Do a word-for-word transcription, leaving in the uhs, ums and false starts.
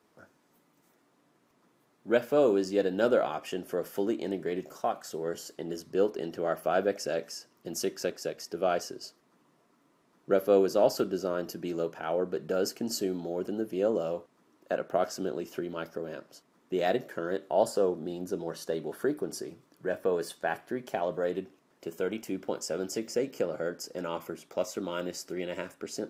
RefO is yet another option for a fully integrated clock source and is built into our five X X and six X X devices. RefO is also designed to be low power but does consume more than the V L O at approximately three microamps. The added current also means a more stable frequency. RefO is factory calibrated to thirty-two point seven six eight kilohertz and offers plus or minus three point five percent